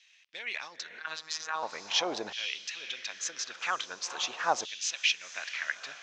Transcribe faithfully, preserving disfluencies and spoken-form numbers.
Mary Alden, as Missus Alving, shows in her intelligent and sensitive countenance that she has a conception of that character.